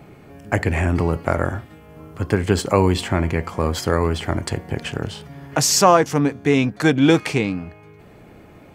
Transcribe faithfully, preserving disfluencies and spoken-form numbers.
I could handle it better. But they're just always trying to get close. They're always trying to take pictures. Aside from it being good looking,